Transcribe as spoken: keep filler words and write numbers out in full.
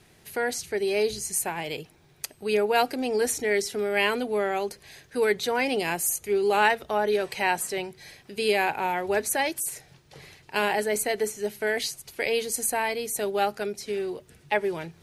First, for the Asia Society, we are welcoming listeners from around the world who are joining us through live audio casting via our websites. Uh, as I said, this is a first for Asia Society, so welcome to everyone.